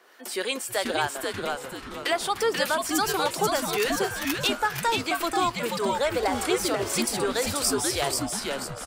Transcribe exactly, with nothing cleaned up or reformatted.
Sur Instagram. Sur Instagram. La chanteuse de vingt-six ans se montre audacieuse et partage des photos plutôt révélatrices sur le site de réseau social.